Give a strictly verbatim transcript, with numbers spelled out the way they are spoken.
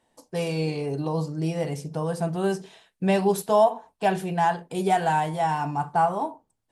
de los líderes y todo eso. Entonces, me gustó que al final ella la haya matado